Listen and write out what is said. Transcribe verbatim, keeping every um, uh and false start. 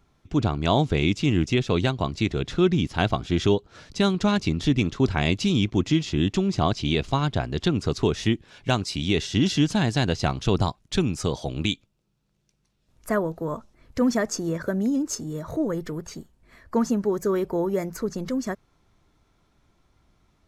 部长苗圩近日接受央广记者车丽采访时说，将抓紧制定出台进一步支持中小企业发展的政策措施，让企业实实在在地享受到政策红利。在我国，中小企业和民营企业互为主体，工信部作为国务院促进中小